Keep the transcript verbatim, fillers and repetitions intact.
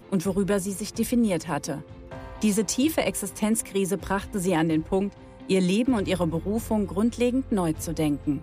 und worüber sie sich definiert hatte. Diese tiefe Existenzkrise brachte sie an den Punkt, ihr Leben und ihre Berufung grundlegend neu zu denken.